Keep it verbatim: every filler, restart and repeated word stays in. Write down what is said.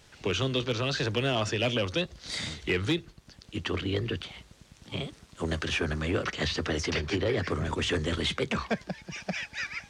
Pues son dos personas que se ponen a vacilarle a usted. Y en fin. Y tú riéndote, ¿eh? Una persona mayor que hasta parece mentira ya por una cuestión de respeto.